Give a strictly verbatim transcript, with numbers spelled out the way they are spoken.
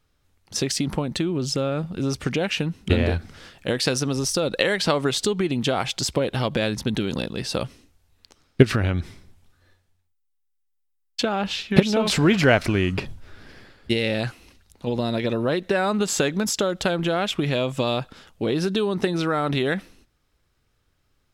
sixteen point two was uh, is his projection. Yeah. And, uh, Eric's has him as a stud. Eric's, however, is still beating Josh despite how bad he's been doing lately. So good for him. Josh, you're Hidden so... Oaks Redraft League. Yeah. Hold on, I got to write down the segment start time, Josh. We have uh, ways of doing things around here.